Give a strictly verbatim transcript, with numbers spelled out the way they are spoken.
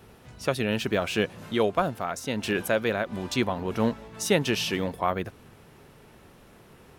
消息人士表示，有办法限制在未来 五 G 网络中限制使用华为的。